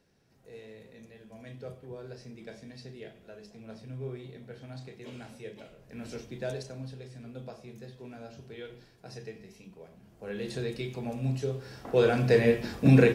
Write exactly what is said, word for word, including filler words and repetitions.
Eh, en el momento actual las indicaciones serían la de estimulación V O I en personas que tienen una cierta edad. En nuestro hospital estamos seleccionando pacientes con una edad superior a setenta y cinco años, por el hecho de que como mucho podrán tener un requerimiento